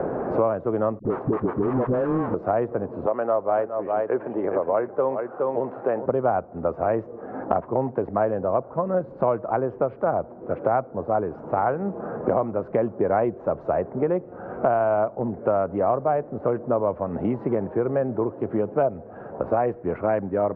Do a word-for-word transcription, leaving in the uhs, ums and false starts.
Es war ein sogenanntes Modell, das heißt eine Zusammenarbeit zwischen öffentlicher Verwaltung und den Privaten. Das heißt, aufgrund des Mailänder Abkommens zahlt alles der Staat. Der Staat muss alles zahlen. Wir haben das Geld bereits auf Seiten gelegt äh, und äh, die Arbeiten sollten aber von hiesigen Firmen durchgeführt werden. Das heißt, wir schreiben die Arbeit